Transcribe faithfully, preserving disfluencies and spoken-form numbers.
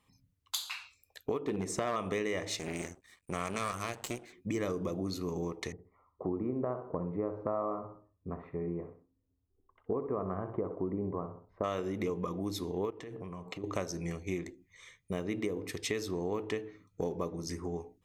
Wote ni sawa mbele ya sheria na wanao haki bila ubaguzi wowote, kulinda kwa njia sawa na sheria. Wote wana haki ya kulindwa sawa dhidi ya ubaguzi wowote unaokiuka azimio hili na dhidi ya uchochezi wowote wa ubaguzi huo.